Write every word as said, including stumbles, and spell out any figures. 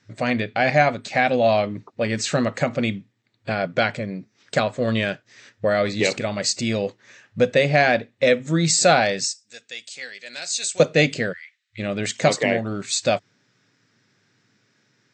find it. I have a catalog, like it's from a company uh, back in California where I always used yep. to get all my steel, but they had every size that they carried, and that's just what they carry. You know, there's custom okay. order stuff.